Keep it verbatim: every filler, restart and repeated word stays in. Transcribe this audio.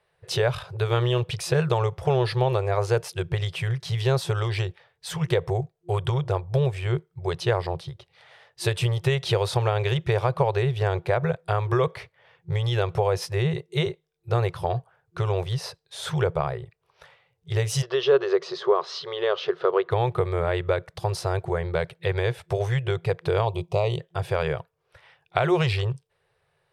Tiers de vingt millions de pixels dans le prolongement d'un ersatz de pellicule qui vient se loger sous le capot, au dos d'un bon vieux boîtier argentique. Cette unité qui ressemble à un grip est raccordée via un câble à un bloc muni d'un port S D et d'un écran que l'on visse sous l'appareil. Il existe déjà des accessoires similaires chez le fabricant comme I B A C trente-cinq ou I M B A C M F pourvus de capteurs de taille inférieure. À l'origine,